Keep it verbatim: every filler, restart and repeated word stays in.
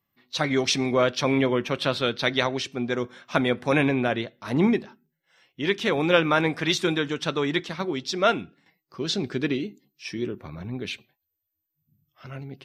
자기 욕심과 정욕을 쫓아서 자기 하고 싶은 대로 하며 보내는 날이 아닙니다. 이렇게 오늘날 많은 그리스도인들조차도 이렇게 하고 있지만 그것은 그들이 주의를 범하는 것입니다. 하나님의